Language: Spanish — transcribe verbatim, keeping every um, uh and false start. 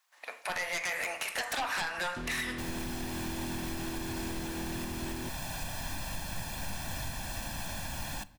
Por ella, ¿en qué estás trabajando?